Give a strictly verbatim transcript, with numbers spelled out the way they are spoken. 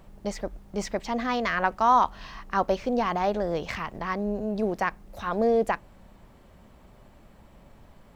description ให้นะแล้วก็เอาไปขึ้นยาได้เลยค่ะด้านอยู่จากขวามือจาก